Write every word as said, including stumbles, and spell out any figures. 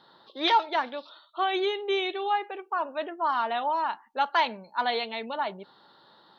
เยี่ยม อยากดู เฮ้ย ยินดีด้วย เป็นฝั่งเป็นฝาแล้วอะ แล้วแต่งอะไรยังไงเมื่อไหร่นิ